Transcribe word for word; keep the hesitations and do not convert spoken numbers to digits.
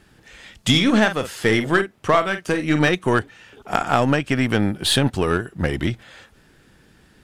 Do you have a favorite product that you make? Or uh, I'll make it even simpler, maybe.